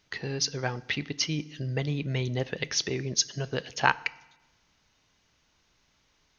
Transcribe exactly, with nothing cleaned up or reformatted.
occurs around puberty and many may never experience another attack.